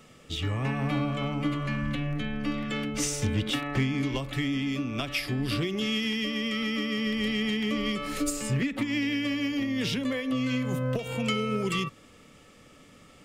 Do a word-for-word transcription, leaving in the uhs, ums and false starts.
Я світила ти на чужині, світи ж мені в похмурі